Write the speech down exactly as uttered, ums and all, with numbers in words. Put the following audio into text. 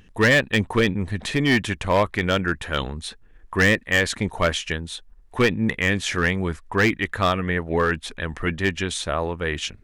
Grant and Quentin continued to talk in undertones, Grant asking questions, Quentin answering with great economy of words and prodigious salivation.